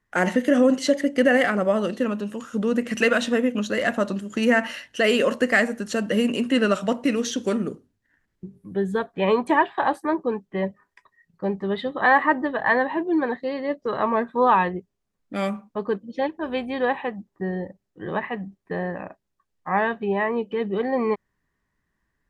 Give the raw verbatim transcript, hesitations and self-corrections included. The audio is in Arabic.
على فكرة هو انت شكلك كده لايق على بعضه. انت لما تنفخي خدودك هتلاقي بقى شفايفك مش لايقة فهتنفخيها، تلاقي اورتك عايزة تتشد، هين انت اللي لخبطتي الوش كله. بالظبط. يعني انت عارفة اصلا كنت كنت بشوف انا حد ب... انا بحب المناخير اللي بتبقى مرفوعة دي. اه. فكنت شايفة فيديو لواحد لواحد عربي يعني كده بيقول ان